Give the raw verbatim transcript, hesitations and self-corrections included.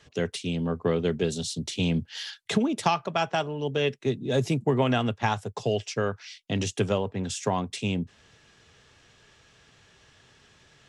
their team or grow their business and team. Can we talk about that a little bit? I think we're going down the path of culture and just developing a strong team.